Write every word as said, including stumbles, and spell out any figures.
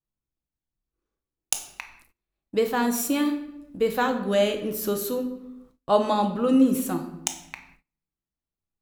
Befansien befa gwɛ nsoso ɔma blu ninsan.